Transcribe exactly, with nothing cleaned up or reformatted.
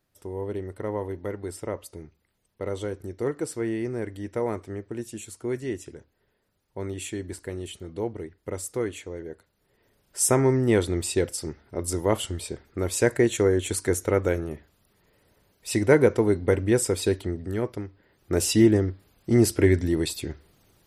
во время кровавой борьбы с рабством поражает не только своей энергией и талантами политического деятеля. Он еще и бесконечно добрый, простой человек, с самым нежным сердцем, отзывавшимся на всякое человеческое страдание, всегда готовый к борьбе со всяким гнетом, насилием и несправедливостью.